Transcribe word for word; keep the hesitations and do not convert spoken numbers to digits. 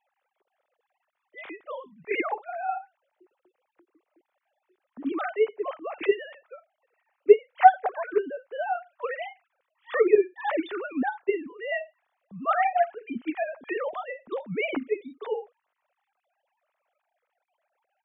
言うとゼロからにまでってますわけじゃないですか。で、ちゃんと書くんだったら、これね、そういう対象になってるので、マイナスいちからゼロまでの面積と、